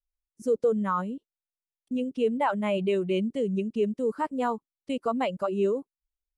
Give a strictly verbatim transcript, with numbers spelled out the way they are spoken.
Dụ Tôn nói. Những kiếm đạo này đều đến từ những kiếm tu khác nhau, tuy có mạnh có yếu.